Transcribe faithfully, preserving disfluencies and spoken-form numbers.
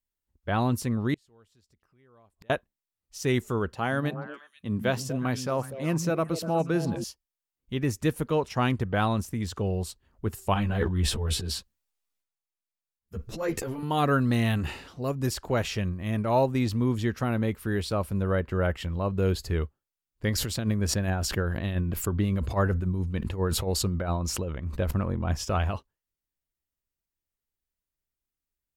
balancing resources to clear off debt, save for retirement, invest in myself, and set up a small business. It is difficult trying to balance these goals with finite resources. The plight of a modern man. Love this question, and all these moves you're trying to make for yourself in the right direction. Love those too. Thanks for sending this in, Asker, and for being a part of the movement towards wholesome, balanced living. Definitely my style.